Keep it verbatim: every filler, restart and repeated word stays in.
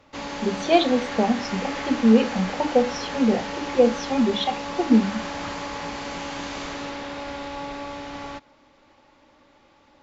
Les sièges restants sont attribués en proportion de la population de chaque commune.